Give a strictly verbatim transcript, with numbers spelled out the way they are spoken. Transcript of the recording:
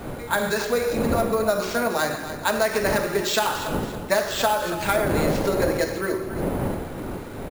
I'm this way, even though I'm going down the center line, I'm not going to have a good shot. That shot entirely is still going to get through.